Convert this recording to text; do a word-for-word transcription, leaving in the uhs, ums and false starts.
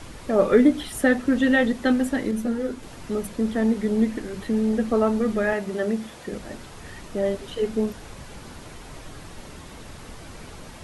Ya öyle kişisel projeler cidden mesela insanı nasıl diyeyim kendi günlük rutininde falan böyle bayağı dinamik tutuyor bence. Yani şey bu